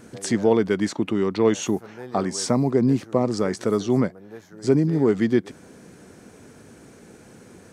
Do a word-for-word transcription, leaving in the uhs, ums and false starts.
Ci vole da diskutuju o Joyce-u, ali samo ga njih par zaista razume. Zanimljivo je vidjeti